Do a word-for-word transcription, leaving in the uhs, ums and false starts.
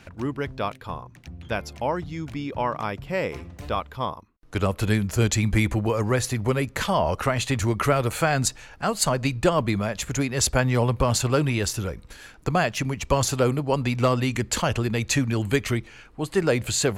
at rubrik dot com. That's R U B R I K dot com. Good afternoon. thirteen people were arrested when a car crashed into a crowd of fans outside the derby match between Espanyol and Barcelona yesterday. The match, in which Barcelona won the La Liga title in a two nil victory, was delayed for several